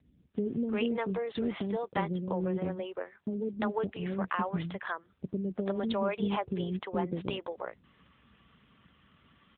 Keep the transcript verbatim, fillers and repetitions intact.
Great numbers were still bent over their labor, and would be for hours to come, but the majority had leave to wend stablewards.